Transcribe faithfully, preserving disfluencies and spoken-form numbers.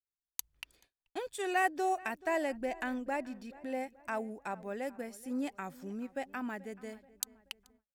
Ŋutsu la do atalegbe aŋgbaɖiɖi kple awu abɔlegbe si nye avumi ƒe amadede.